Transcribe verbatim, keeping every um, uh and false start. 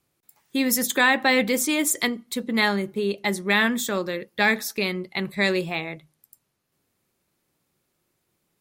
He was described by Odysseus to Penelope as round-shouldered, dark-skinned, and curly-haired.